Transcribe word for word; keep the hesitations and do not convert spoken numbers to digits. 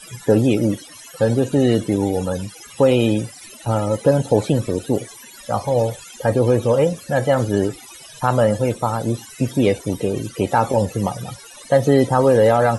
的业务，可能就是比如我们会呃跟投信合作，然后他就会说，哎，那这样子他们会发 E T F 给给大众去买嘛，但是他为了要让